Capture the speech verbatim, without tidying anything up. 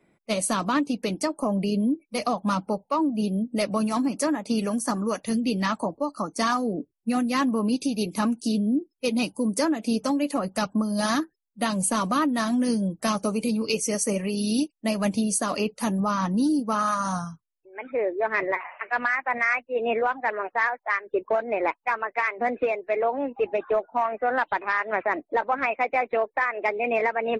แต่ชาวบ้านที่เป็นเจ้าของดินได้ออกมาปกป้องดินและบ่ยอมให้เจ้าหน้าที่ลงสำรวจถึงดินนาของพวกเขาเจ้าย้อนย่านบ่มีที่ดินทำกินเฮ็ดให้กลุ่มเจ้าหน้าที่ต้องได้ถอยกลับเมือดังชาวบ้านนางหนึ่งกล่าวต่อวิทยุเอเชียเสรีในวันที่ยี่สิบเอ็ดธันวาคมนี้ว่ามันถืออยู่หั่นล่ะก็มาตนาจีนี่รวมกันบางเช้าสามสิบคนนี่แหละกรรมการเพิ่นเชิญไปลงสิไปโจกห้องชนรับประทานว่าซั่นแล้วบ่ให้เขาเจ้าโจกต้านกันอยู่นี่แล้วบัดนี้